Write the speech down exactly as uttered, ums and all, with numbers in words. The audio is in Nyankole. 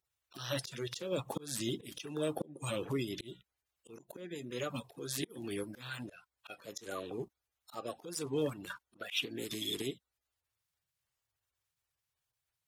Aha kiro ky'abakozi eky'omwaka oguhahwire orikwebembera abakozi omu Uganda hakagira ngu abakozi boona bashemereire